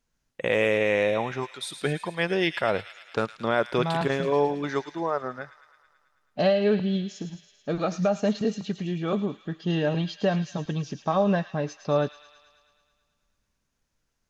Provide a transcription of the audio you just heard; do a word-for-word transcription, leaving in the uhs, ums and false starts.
É um jogo que eu super recomendo aí, cara. Tanto não é à toa que Massa. ganhou o jogo do ano, né? É, eu vi isso. Eu gosto bastante desse tipo de jogo, porque além de ter a missão principal, né, com a história